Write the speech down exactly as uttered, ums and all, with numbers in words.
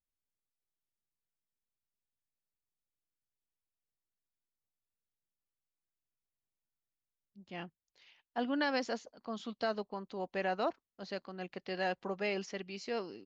Ya. ¿Alguna vez has consultado con tu operador, o sea, con el que te da, provee el servicio?